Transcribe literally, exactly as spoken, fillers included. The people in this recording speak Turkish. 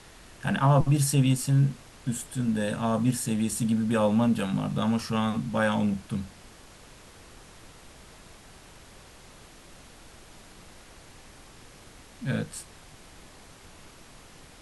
Yani A bir seviyesinin üstünde A bir seviyesi gibi bir Almancam vardı ama şu an bayağı unuttum. Evet.